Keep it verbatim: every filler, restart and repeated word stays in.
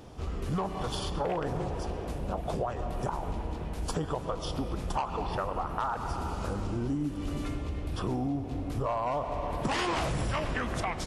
Not destroying it. Now quiet down. Take off that stupid taco shell of a hat and lead me to the palace! Don't you touch